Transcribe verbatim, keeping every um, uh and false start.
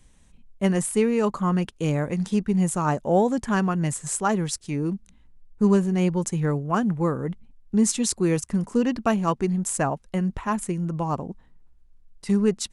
in a serio-comic air and keeping his eye all the time on Missus Sliderskew, who was unable to hear one word, Mister Squeers concluded by helping himself and passing the bottle, to which